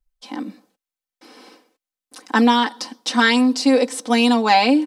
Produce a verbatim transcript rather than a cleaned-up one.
him. I'm not trying to explain away